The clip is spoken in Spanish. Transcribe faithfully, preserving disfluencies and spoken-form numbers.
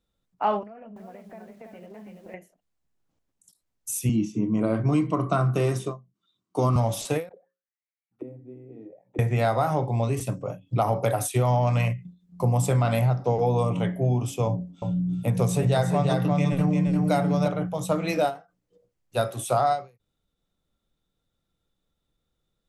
a uno de los mejores cargos que tienen las empresas. Sí, sí, mira, es muy importante eso, conocer desde, desde abajo, como dicen, pues, las operaciones, cómo se maneja todo el recurso. Entonces ya Entonces, cuando ya tú cuando tienes, tú un, tienes un cargo de responsabilidad, ya tú sabes